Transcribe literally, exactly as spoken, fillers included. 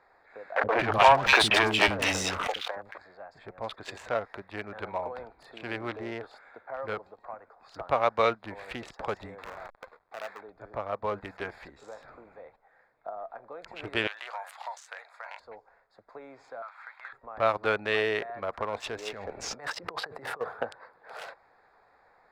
Je pense que Dieu, Dieu le désire. Je pense que c'est ça que Dieu nous demande. Je vais vous lire le, le parabole du fils prodigue, la parabole des deux fils. Je vais le lire en français. Pardonnez ma prononciation. Merci pour cet effort.